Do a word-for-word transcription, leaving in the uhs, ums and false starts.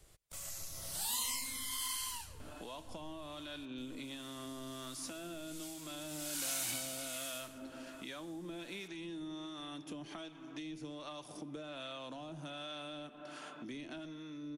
وقال الإنسان ما لها يومئذ تحدث أخبارها بأن